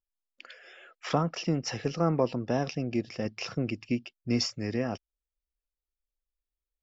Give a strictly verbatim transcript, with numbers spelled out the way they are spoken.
Франклин цахилгаан болон байгалийн гэрэл адилхан гэдгийг нээснээрээ алдав.